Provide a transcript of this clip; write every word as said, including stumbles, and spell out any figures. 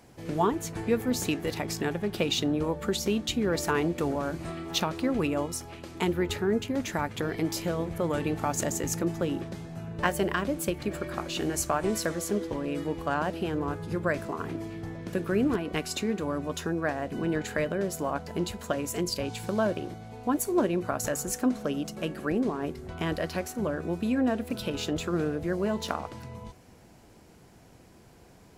Once you have received the text notification, you will proceed to your assigned door, chalk your wheels, and return to your tractor until the loading process is complete. As an added safety precaution, a spotting service employee will glad handlock your brake line. The green light next to your door will turn red when your trailer is locked into place and staged for loading. Once the loading process is complete, a green light and a text alert will be your notification to remove your wheel chalk.